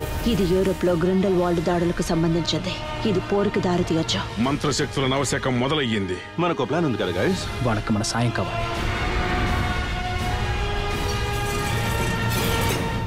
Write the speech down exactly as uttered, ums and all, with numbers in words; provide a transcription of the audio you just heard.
ఇది యూరోప్లో గ్రిండెల్వాల్డ్ దాడులకు సంబంధించింది. ఇది పోరుకు దారి తీయొచ్చు. మంత్రశక్తుల నవశకం మొదలయ్యింది. మనకు ప్లాన్ ఉంది కదా గైస్. వాళ్ళకి మన సాయం కావాలి.